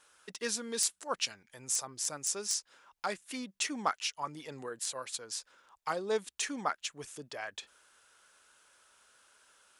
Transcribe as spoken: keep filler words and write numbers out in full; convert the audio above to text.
It is a misfortune, in some senses. I feed too much on the inward sources. I live too much with the dead.